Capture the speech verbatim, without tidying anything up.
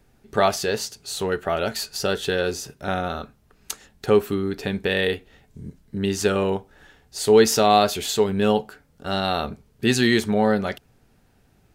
processed soy products such as uh, tofu, tempeh, miso, soy sauce or soy milk. Um, these are used more in like